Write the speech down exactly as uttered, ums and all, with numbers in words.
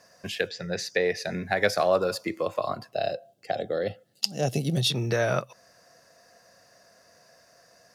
relationships in this space. And I guess all of those people fall into that category. Yeah, I think you mentioned uh,